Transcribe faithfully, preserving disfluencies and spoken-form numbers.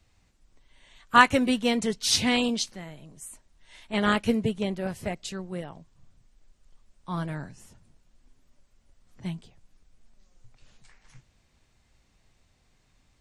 I can begin to change things, and I can begin to affect your will on earth. Thank you.